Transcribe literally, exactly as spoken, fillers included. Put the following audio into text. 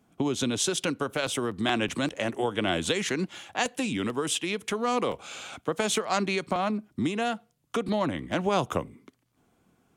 who is an assistant professor of management and organization at the University of Toronto. Professor Andiappan, Meena, good morning and welcome.